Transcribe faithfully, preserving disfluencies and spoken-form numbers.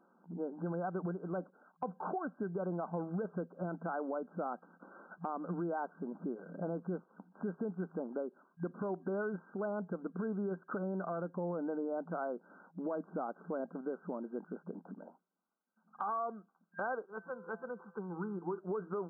Can we have it? Like, of course you're getting a horrific anti-White Sox um, reaction here. And it's just it's just interesting. They, the pro-Bears slant of the previous Crane article and then the anti-White Sox slant of this one is interesting to me. Um, that, that's, an, that's an interesting read. Was, was the